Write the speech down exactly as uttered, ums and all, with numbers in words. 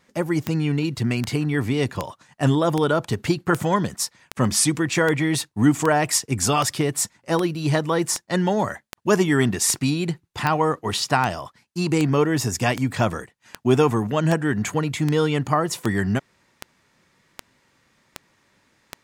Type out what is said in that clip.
Everything you need to maintain your vehicle and level it up to peak performance, from superchargers, roof racks, exhaust kits, L E D headlights, and more. Whether you're into speed, power, or style, eBay Motors has got you covered. With over one hundred twenty-two million parts for your... No-